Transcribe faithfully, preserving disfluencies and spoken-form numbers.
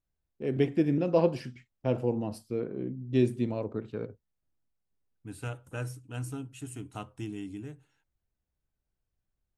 E, beklediğimden daha düşük performanstı e, gezdiğim Avrupa ülkeleri. Mesela ben ben sana bir şey söyleyeyim tatlı ile ilgili.